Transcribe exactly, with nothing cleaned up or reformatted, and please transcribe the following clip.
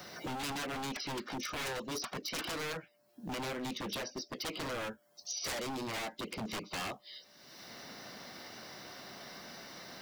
and you never need to control this particular, you never need to adjust this particular setting in your apt config file.